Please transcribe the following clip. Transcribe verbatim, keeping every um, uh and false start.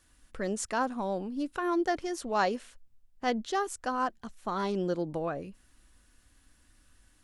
Prince got home, he found that his wife had just got a fine little boy.